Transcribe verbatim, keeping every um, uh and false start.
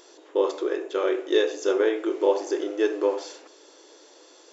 for us to enjoy. Yes, he's a very good boss. He's an Indian boss.